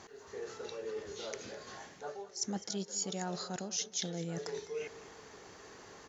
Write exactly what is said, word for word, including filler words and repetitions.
смотреть сериал хороший человек